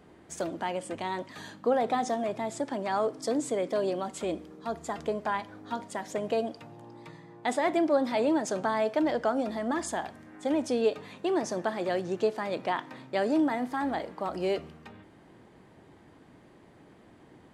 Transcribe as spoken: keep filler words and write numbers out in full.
崇拜嘅時間，鼓勵家長嚟帶小朋友準時嚟到熒幕前學習敬拜、學習聖經。啊，十一點半係英文崇拜，今日嘅講員係 Mark。請你注意，英文崇拜係有耳機翻譯㗎，由英文翻為國語。